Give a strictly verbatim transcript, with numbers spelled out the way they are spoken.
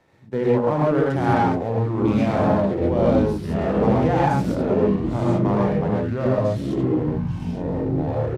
they were under attack over, you know, it was, uh, I guess, uh, my, my guess, uh,